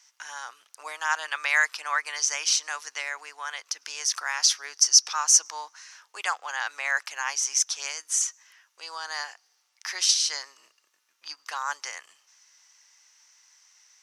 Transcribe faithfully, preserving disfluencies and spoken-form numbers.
Um, we're not an American organization over there. We want it to be as grassroots as possible. We don't want to Americanize these kids. We want a Christian Ugandan